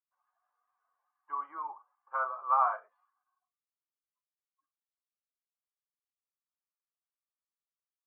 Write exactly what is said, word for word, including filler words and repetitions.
Do you tell lies?